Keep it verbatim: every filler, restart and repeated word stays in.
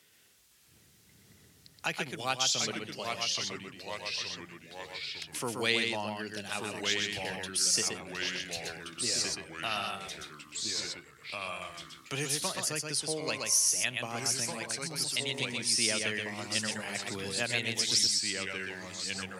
I could, I could watch, watch somebody play watch somebody for way longer than I would watch characters sitting. Yeah. Uh, yeah. Uh, but it's fun. It's like this whole like sandbox thing. Like anything you see out there and interact with. I mean, it's just see out there and interact